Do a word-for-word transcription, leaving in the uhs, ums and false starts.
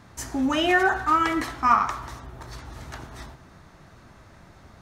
square on top.